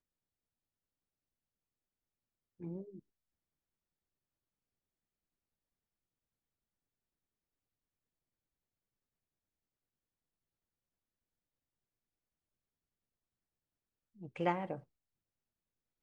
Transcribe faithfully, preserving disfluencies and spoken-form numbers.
Mm. Claro.